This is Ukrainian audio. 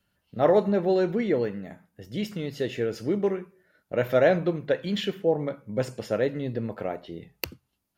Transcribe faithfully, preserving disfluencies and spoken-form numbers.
Народне волевиявлення здійснюється через вибори, референдум та інші форми безпосередньої демократії.